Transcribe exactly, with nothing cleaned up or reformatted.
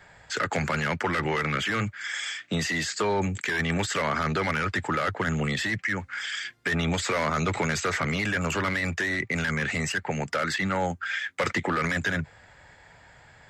acompañado por la gobernación. Insisto que venimos trabajando de manera articulada con el municipio, venimos trabajando con estas familias, no solamente en la emergencia como tal, sino particularmente en el